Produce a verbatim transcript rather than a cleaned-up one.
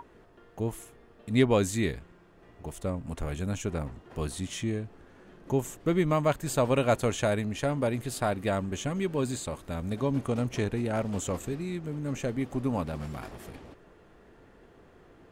گفت این یه بازیه. گفتم متوجه نشدم بازی چیه؟ گفت ببین من وقتی سوار قطار شهری میشم برای اینکه سرگرم بشم یه بازی ساختم، نگاه میکنم چهره هر مسافری ببینم شبیه کدوم آدم معروفه.